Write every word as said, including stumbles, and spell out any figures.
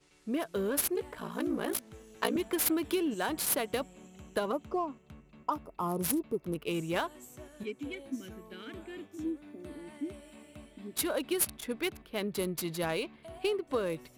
مےٚ ٲس نہٕ کھہن منٛز امہ قسمٕکہِ لنچ سیٹ اپ توقع، اکھ عارضی پکنک ایریا ییٚتہ یتھ مزٕدار گھر کھٮ۪نٕکۍ سٹال آسن، یہ چھ أکس چھُپتھ کھین چٮ۪ن چہ جایہ ہٕنٛدۍ پٲٹھۍ۔